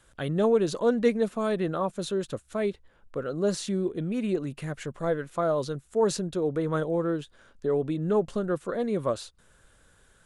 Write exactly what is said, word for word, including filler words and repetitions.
I know it is undignified in officers to fight, but unless you immediately capture Private Files and force him to obey my orders, there will be no plunder for any of us."